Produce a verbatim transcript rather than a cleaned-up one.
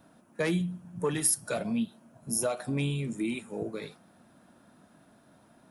ਕਈ ਪੁਲਿਸ ਕਰਮੀ ਜ਼ਖ਼ਮੀ ਵੀ ਹੋ ਗਏ